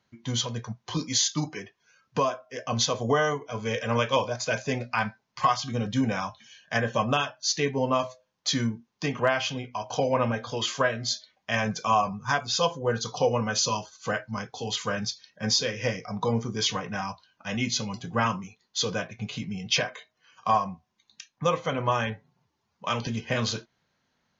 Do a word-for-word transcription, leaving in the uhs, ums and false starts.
do something completely stupid, but I'm self-aware of it, and I'm like, oh, that's that thing I'm possibly going to do now. And if I'm not stable enough to think rationally, I'll call one of my close friends and um, have the self-awareness to call one of myself, my close friends, and say, hey, I'm going through this right now. I need someone to ground me so that they can keep me in check. Um, another friend of mine, I don't think he handles it